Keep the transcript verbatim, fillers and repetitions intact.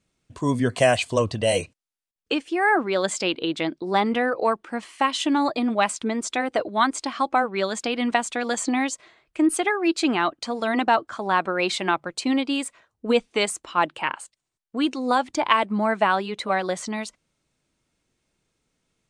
Improve your cash flow today. If you're a real estate agent, lender, or professional in Westminster that wants to help our real estate investor listeners, consider reaching out to learn about collaboration opportunities with this podcast. We'd love to add more value to our listeners.